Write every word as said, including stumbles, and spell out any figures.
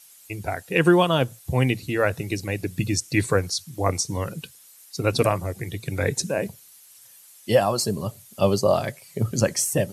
impact. Everyone I've pointed here, I think, has made the biggest difference once learned. So that's what I'm hoping to convey today. Yeah, I was similar. I was like, it was like seven